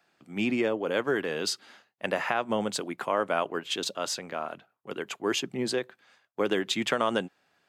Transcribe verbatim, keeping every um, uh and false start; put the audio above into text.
media, whatever it is, and to have moments that we carve out where it's just us and God, whether it's worship music, whether it's you turn on the